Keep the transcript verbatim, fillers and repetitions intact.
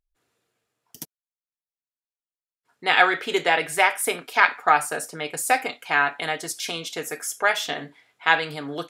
Now I repeated that exact same cat process to make a second cat, and I just changed his expression, having him look